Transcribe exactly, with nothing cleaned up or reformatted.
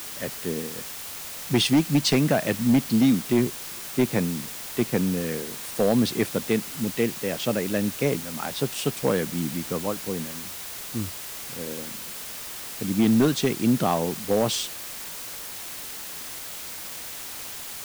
at øh, hvis vi ikke vi tænker, at mit liv, det, det kan, det kan øh, formes efter den model der, så er der et eller andet galt med mig, så, så tror jeg, at vi, vi gør vold på hinanden. Mm. Øh, fordi vi er nødt til at inddrage vores